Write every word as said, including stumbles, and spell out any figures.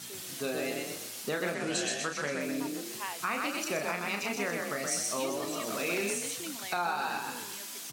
good. They're going to bleach for trade. I think it's good. I'm anti-Dairy Chris always. Uh,